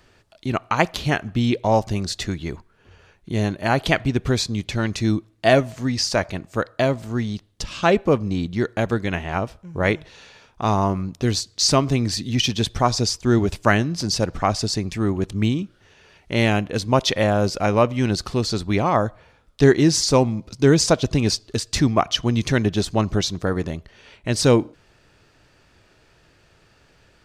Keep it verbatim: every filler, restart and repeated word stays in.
you know, I can't be all things to you. And I can't be the person you turn to every second for every type of need you're ever going to have, mm-hmm. right? Um, there's some things you should just process through with friends instead of processing through with me. And as much as I love you and as close as we are, there is so there is such a thing as, as too much when you turn to just one person for everything. And so